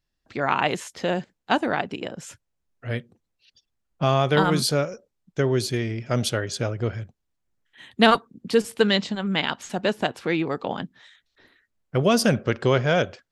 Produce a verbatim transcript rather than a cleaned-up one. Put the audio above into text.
your eyes to other ideas. Right. Uh, there um, was a, there was a, I'm sorry, Sally, go ahead. No, just the mention of maps. I bet that's where you were going. I wasn't, but go ahead.